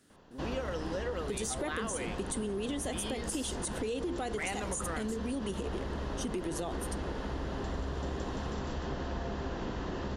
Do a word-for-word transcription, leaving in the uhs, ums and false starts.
We are literally The discrepancy between readers' expectations created by the text and the real behavior should be resolved.